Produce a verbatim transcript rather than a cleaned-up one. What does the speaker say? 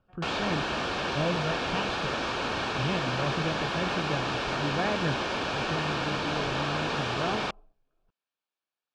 percent of that pass set. Again, we've also got defensive guys. Bobby Wagner, as well.